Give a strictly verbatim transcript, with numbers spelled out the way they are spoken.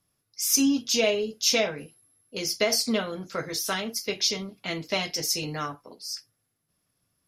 C J Cherryh is best known for her science fiction and fantasy novels.